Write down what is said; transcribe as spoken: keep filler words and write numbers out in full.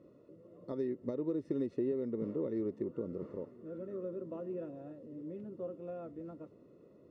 அதை மறுபரிசீலனை செய்ய வேண்டும் என்று வலியுறுத்தி விட்டு வந்திருக்கிறோம்.